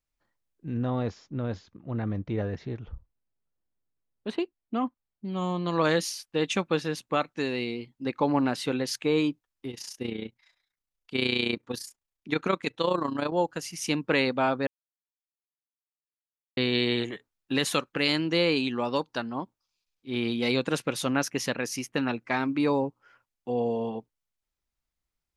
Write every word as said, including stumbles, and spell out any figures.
No es, no es una mentira decirlo. Pues sí, no, no, no lo es. De hecho, pues es parte de, de cómo nació el skate, este, que pues yo creo que todo lo nuevo casi siempre va a haber, eh, les sorprende y lo adoptan, ¿no? Y, y hay otras personas que se resisten al cambio o